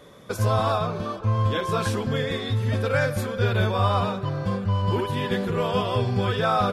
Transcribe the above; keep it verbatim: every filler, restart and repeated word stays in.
Як зашумить вітрець у дерева, у тілі кров моя.